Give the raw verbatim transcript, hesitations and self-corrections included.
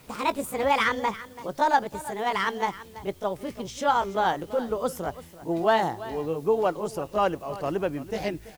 امتحانات الثانويه العامه وطلبه الثانويه العامه بالتوفيق ان شاء الله لكل اسره جواها وجوه الاسره طالب او طالبه بيمتحن